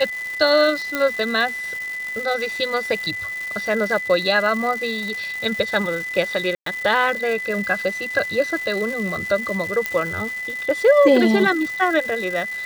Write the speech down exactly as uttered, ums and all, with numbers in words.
todos los demás nos hicimos equipo. O sea, nos apoyábamos y empezamos que a salir en la tarde, que un cafecito, y eso te une un montón como grupo, ¿no? Y creció, sí. creció la amistad en realidad.